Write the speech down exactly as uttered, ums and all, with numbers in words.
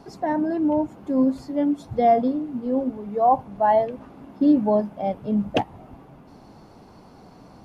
His family moved to Scrimsdale, New York while he was an infant.